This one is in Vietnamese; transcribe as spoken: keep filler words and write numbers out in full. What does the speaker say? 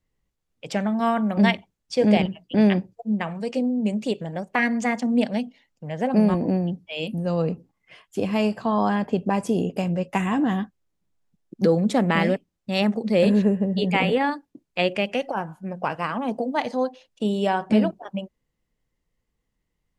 để cho nó ngon, nó Ừ. ngậy. Chưa kể Ừ. là mình ăn Ừ. cơm nóng với cái miếng thịt mà nó tan ra trong miệng ấy thì nó rất là Ừ. ngon. Ừ. Thế Rồi, chị hay kho à, thịt ba chỉ kèm với cá mà. đúng chuẩn bà luôn, Đấy. nhà em cũng thế. Thì cái ờ, cái cái cái quả quả gáo này cũng vậy thôi. Thì ờ, cái Ừ. lúc mà mình